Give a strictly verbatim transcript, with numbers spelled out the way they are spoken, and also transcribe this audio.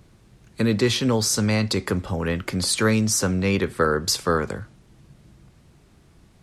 An additional semantic component constrains some native verbs further.